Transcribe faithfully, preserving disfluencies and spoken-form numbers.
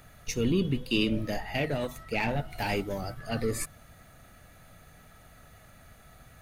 He eventually became the head of Gallup Taiwan, a research